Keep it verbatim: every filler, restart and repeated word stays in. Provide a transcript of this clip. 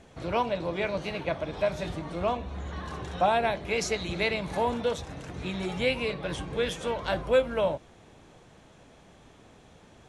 El gobierno tiene que apretarse el cinturón para que se liberen fondos y le llegue el presupuesto al pueblo.